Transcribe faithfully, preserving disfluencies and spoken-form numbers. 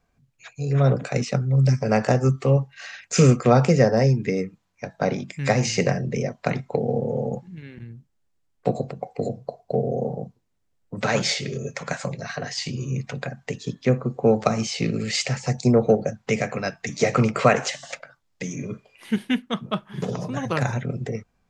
今の会社もなかなかずっと続くわけじゃないんで、やっぱりう外資なん。んで、やっぱりこう、うん。ポコポコポコポコこう、買収とかそんな話とかって結局こう買収した先の方がでかくなって逆に食われちゃうとかっていうのもそんななんかあことあるんですか？るんで、